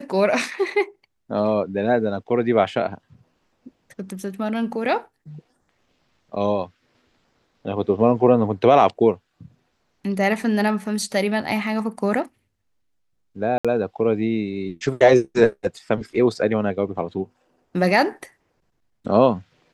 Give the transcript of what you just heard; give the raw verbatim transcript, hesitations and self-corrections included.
كورة. اه ده لا ده انا الكوره دي بعشقها. كنت بتتمرن كورة؟ اه انا كنت بتمرن كوره، انا كنت بلعب كوره. انت عارف ان انا ما بفهمش تقريبا اي حاجة في الكورة. لا لا ده الكوره دي، شوفي عايز تفهمي في ايه واسالي وانا هجاوبك على طول. بجد؟ اه